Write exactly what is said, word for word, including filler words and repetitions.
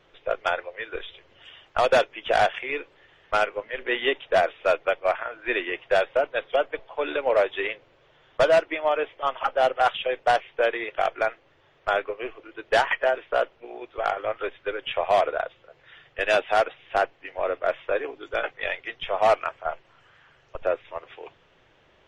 درصد مرگ و میر داشتیم، اما در پیک اخیر مرگ و میر به یک درصد و گاهن زیر یک درصد نسبت به کل مراجعین و در بیمارستان ها در بخش‌های بستری قبلا مرگ و میر حدود ده درصد بود و الان رسیده به چهار درصد. یعنی از هر صد بیمار بستری حدوداً میانگین چهار نفر متاسفانه فوت.